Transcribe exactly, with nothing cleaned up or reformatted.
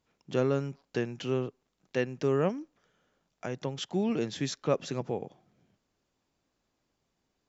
Jalan Tenteram Ai Tong School and Swiss Club Singapore